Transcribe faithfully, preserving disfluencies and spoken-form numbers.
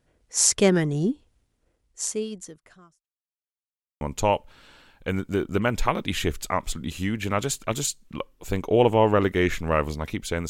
skemony, seeds of cast on top. And the the mentality shift's absolutely huge. And I just I just think all of our relegation rivals, and I keep saying this